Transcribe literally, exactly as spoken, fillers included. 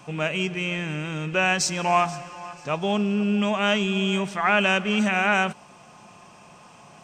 يومئذ باسرة تظن أن يفعل بها